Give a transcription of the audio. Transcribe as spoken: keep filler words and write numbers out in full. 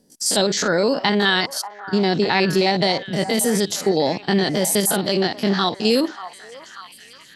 so true. And that, you know, the idea that, that this is a tool and that this is something that can help you